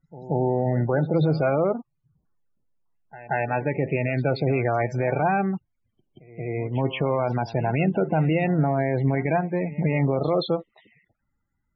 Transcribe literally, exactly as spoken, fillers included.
un buen procesador, además de que tienen doce gigabytes de RAM, eh, mucho almacenamiento también, no es muy grande, muy engorroso.